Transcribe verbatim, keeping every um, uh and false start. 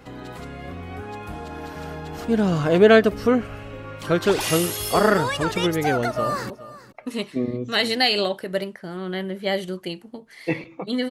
이라 에메랄드 풀 결체 전 arr, 정체불명의 원서. Imagina aí Loki brincando, né, no Viagem do Tempo, indo